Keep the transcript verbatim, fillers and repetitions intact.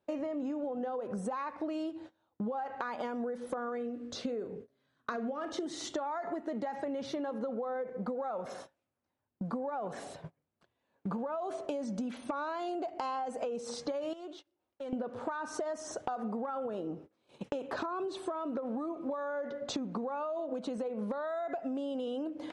them, you will know exactly what I am referring to. I want to start with the definition of the word growth. Growth. Growth is defined as a stage in the process of growing. It comes from the root word to grow, which is a verb meaning